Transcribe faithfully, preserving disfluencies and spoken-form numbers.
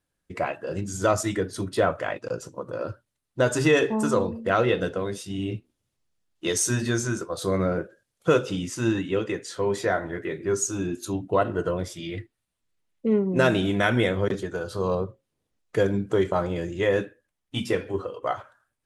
改的，你只知道是一个助教改的什么的。那这些这种哦，表演的东西，也是就是怎么说呢？课题是有点抽象，有点就是主观的东西。那嗯，你难免会觉得说跟对方有一些意见不合吧？